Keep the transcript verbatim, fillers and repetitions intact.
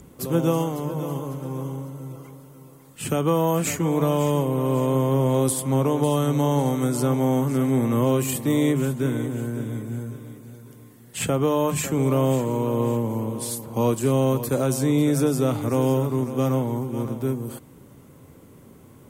بدار شب عاشوراست، ما رو با امام زمانمون آشتی بده. شب عاشوراست، حاجات عزیز زهرا رو برآورده بخیر.